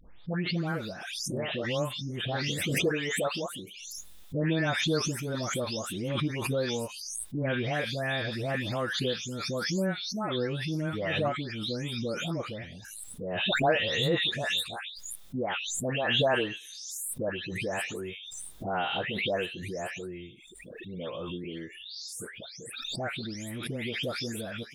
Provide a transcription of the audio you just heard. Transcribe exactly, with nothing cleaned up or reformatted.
How do you come out of that? Yeah, well, you just have to consider yourself lucky. And then I still consider myself lucky. You know, people say, well, you know, have you had it bad? Have you had any hardships? And it's like, nah, not really. You know, yeah, I've got through some things, but I'm okay. Yeah. It's, yeah. And that, that is, that is exactly, uh, I think that is exactly, you know, a leader's perspective. Has to be, man. We can't get stuck into that.